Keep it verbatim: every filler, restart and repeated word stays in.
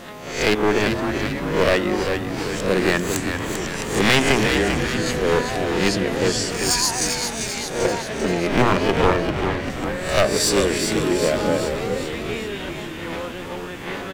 what I use. But again, the main thing here for using your fist is, I mean, you don't have to burn uh, the scissors, you can do that, right?